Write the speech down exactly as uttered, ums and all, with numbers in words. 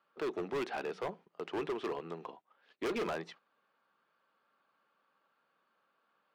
공부를 잘해서 좋은 점수를 얻는 거, 여기에 많이 집